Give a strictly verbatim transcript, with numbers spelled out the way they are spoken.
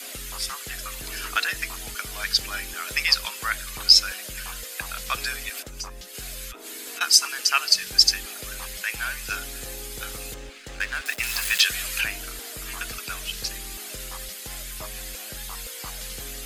myself do them. I don't think Walker likes playing there. I think he's on record as saying, I'm doing it for the team. But that's the mentality of this team at the moment. They know that um, they know that individually on paper, you look at the Belgian team,